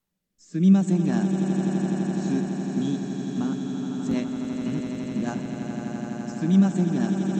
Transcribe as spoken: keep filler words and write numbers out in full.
すみませんが、すみませんが、すみませんが。